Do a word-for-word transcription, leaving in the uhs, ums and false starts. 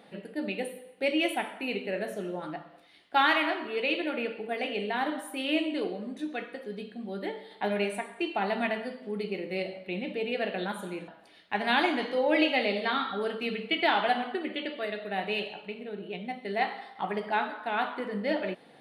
இதுக்கு மிக பெரிய சக்தி இருக்கிறத சொல்லுவாங்க. காரணம், இறைவனுடைய புகழை எல்லாரும் சேர்ந்து ஒன்றுபட்டு துதிக்கும் போது அதனுடைய சக்தி பல மடங்கு கூடுகிறது அப்படின்னு பெரியவர்கள்லாம் சொல்லியிருக்காங்க. அதனால இந்த தோழிகள் எல்லாம் ஒருத்தையை விட்டுட்டு அவளை மட்டும் விட்டுட்டு போயிடக்கூடாதே அப்படிங்கிற ஒரு எண்ணத்துல அவளுக்காக காத்திருந்து அவளை